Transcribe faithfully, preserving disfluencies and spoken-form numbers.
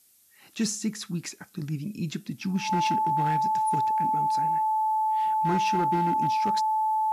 Just six weeks after leaving Egypt, the Jewish nation arrives at the foot at Mount Sinai. Moshe Rabbeinu instructs